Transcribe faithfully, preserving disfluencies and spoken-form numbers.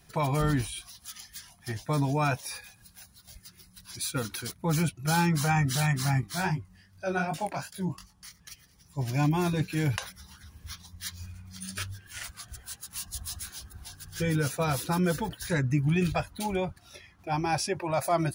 poreuse et pas droite. C'est ça le truc. Pas juste bang, bang, bang, bang, bang. Ça n'aura pas partout. Il faut vraiment là, que tu sais le faire. Tu n'en mets pas pour que ça dégouline partout. Tu en mets assez pour la faire, mais